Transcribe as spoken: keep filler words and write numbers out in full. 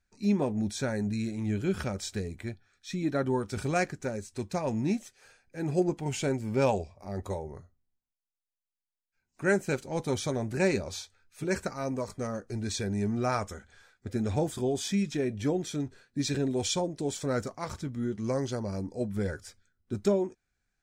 iemand moet zijn die je in je rug gaat steken, zie je daardoor tegelijkertijd totaal niet en honderd procent wel aankomen. Grand Theft Auto San Andreas verlegt de aandacht naar een decennium later, met in de hoofdrol C J Johnson die zich in Los Santos vanuit de achterbuurt langzaamaan opwerkt. De toon